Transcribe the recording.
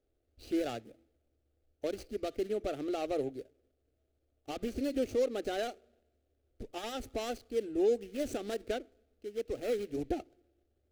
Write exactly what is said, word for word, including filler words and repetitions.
शेर आ गया और इसकी बकरियों पर हमलावर हो गया। अब इसने जो शोर मचाया तो आसपास के लोग ये समझकर कि ये तो है ही झूठा,